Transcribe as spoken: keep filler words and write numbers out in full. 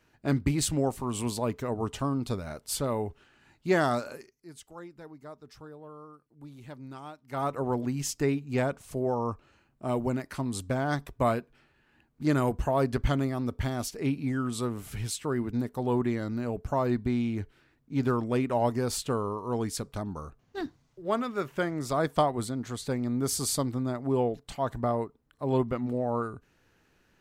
And Beast Morphers was like a return to that. So yeah, it's great that we got the trailer. We have not got a release date yet for uh, when it comes back, but you know, probably depending on the past eight years of history with Nickelodeon, it'll probably be either late August or early September. Hmm. One of the things I thought was interesting, and this is something that we'll talk about a little bit more